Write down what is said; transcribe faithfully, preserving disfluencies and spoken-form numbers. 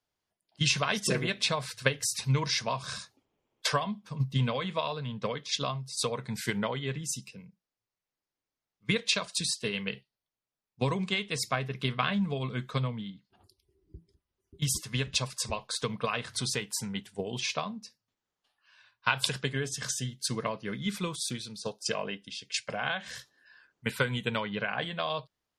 Die Schweizer Wirtschaft wächst nur schwach. Trump und die Neuwahlen in Deutschland sorgen für neue Risiken. Wirtschaftssysteme. Worum geht es bei der Gemeinwohlökonomie? Ist Wirtschaftswachstum gleichzusetzen mit Wohlstand? Herzlich begrüße ich Sie zu Radio Einfluss, unserem sozialethischen Gespräch. Wir fangen in der neuen Reihe an.